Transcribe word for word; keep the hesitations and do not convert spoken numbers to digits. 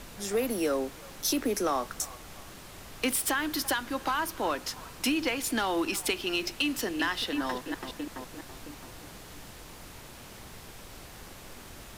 Radio. Keep it locked. It's time to stamp your passport. D J Snow is taking it international.